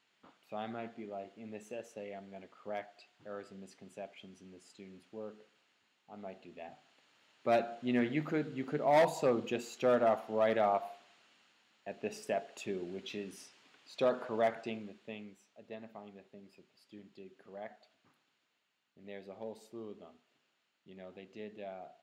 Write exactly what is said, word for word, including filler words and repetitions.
So I might be like, in this essay I'm going to correct errors and misconceptions in the student's work. I might do that. But you know, you could you could also just start off right off at this step two, which is start correcting the things, identifying the things that the student did correct. And there's a whole slew of them. You know, they did uh,